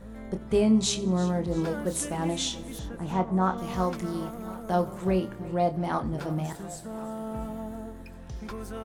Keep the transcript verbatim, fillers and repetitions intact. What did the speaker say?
But then she murmured in liquid Spanish, I had not beheld thee, thou great red mountain of a man.